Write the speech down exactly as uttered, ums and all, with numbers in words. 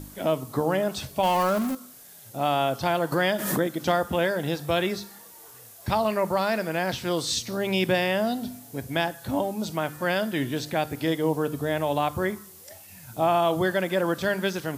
of Grant Farm. Uh, Tyler Grant, great guitar player, and his buddies. Colin O'Brien and the Nashville Stringy Band with Matt Combs, my friend, who just got the gig over at the Grand Ole Opry. Uh, we're going to get a return visit from